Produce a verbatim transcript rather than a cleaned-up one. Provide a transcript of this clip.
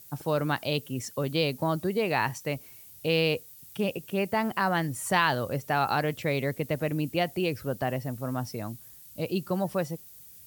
forma X o Y. Cuando tú llegaste, eh, ¿qué, ¿qué tan avanzado estaba AutoTrader que te permitía a ti explotar esa información? Eh, ¿Y cómo fue ese